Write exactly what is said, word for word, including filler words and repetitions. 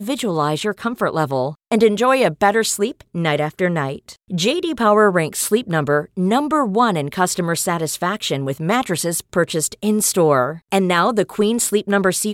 Visualize your comfort level and enjoy a better sleep night after night. J D Power ranks Sleep Number number one in customer satisfaction with mattresses purchased in-store. And now the Queen Sleep Number Sequence